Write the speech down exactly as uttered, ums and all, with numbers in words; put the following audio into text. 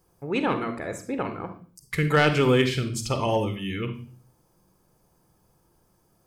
We don't know, guys. We don't know. Congratulations to all of you.